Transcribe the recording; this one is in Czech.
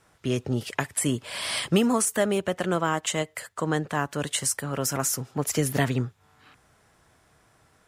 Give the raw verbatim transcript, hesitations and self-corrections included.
pietních akcí. Mým hostem je Petr Nováček, komentátor Českého rozhlasu. Moc tě zdravím.